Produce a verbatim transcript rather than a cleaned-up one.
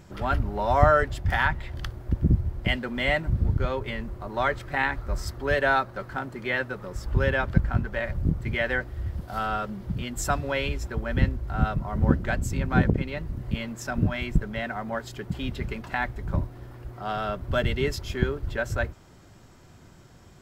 one large pack, and the men will go in a large pack. They'll split up, they'll come together, they'll split up, they'll come to back together. Um, in some ways, the women um, are more gutsy, in my opinion. In some ways, the men are more strategic and tactical. Uh, but it is true, just like